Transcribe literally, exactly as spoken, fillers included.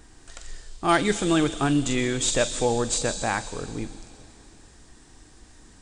All right, you're familiar with undo, step forward, step backward. We